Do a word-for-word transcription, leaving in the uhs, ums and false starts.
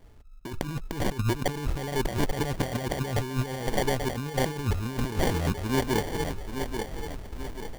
অতিরিক্ত